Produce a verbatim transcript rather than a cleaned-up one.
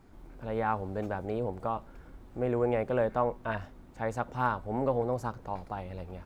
ภรรยาผมเป็นแบบนี้ผมก็ไม่รู้ยังไงก็เลยต้องอ่ะใช้ซักผ้าผมก็คงต้องซักต่อไปอะไรเงี้ย